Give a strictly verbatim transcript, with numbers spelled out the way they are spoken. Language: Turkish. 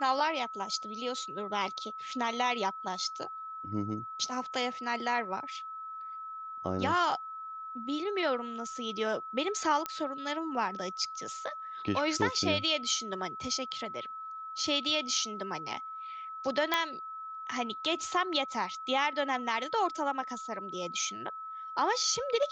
Sınavlar yaklaştı biliyorsundur belki. Finaller yaklaştı. Hı hı. İşte haftaya finaller var. Aynen. Ya bilmiyorum nasıl gidiyor. Benim sağlık sorunlarım vardı açıkçası. O Geçmiş yüzden olsun ya. şey diye düşündüm hani teşekkür ederim. Şey diye düşündüm hani bu dönem hani geçsem yeter. Diğer dönemlerde de ortalama kasarım diye düşündüm. Ama şimdilik